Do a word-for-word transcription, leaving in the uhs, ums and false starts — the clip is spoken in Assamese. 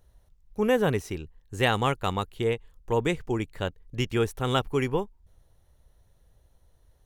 কোনে জানিছিল যে আমাৰ কামাক্ষীয়ে প্ৰৱেশ পৰীক্ষাত দ্বিতীয় স্থান লাভ কৰিব?